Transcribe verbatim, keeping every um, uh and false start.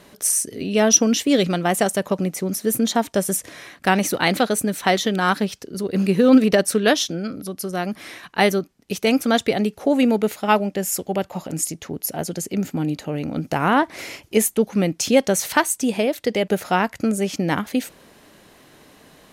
ja schon schwierig. Man weiß ja aus der Kognitionswissenschaft, dass es gar nicht so einfach ist, eine falsche Nachricht so im Gehirn wieder zu löschen, sozusagen. Also ich denke zum Beispiel an die Covimo-Befragung des Robert-Koch-Instituts, also das Impfmonitoring. Und da ist dokumentiert, dass fast die Hälfte der Befragten sich nach wie vor